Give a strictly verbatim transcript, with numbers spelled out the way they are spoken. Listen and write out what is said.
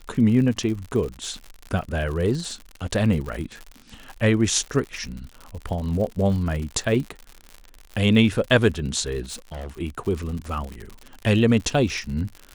community of goods that there is, at any rate, a restriction upon what one may take, a need for evidences of equivalent value, a limitation